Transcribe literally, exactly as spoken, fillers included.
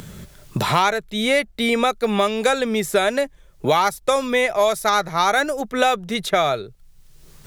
भारतीय टीमक मंगल मिशन वास्तवमे असाधारण उपलब्धि छल।